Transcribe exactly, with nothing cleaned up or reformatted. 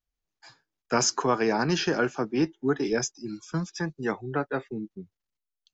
Das koreanische Alphabet wurde erst im fünfzehnten Jahrhundert erfunden.